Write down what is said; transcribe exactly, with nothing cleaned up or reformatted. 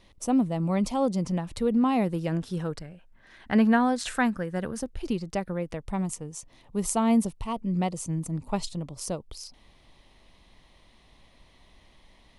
Some of them were intelligent enough to admire the young Quixote, and acknowledged frankly that it was a pity to decorate their premises with signs of patent medicines and questionable soaps.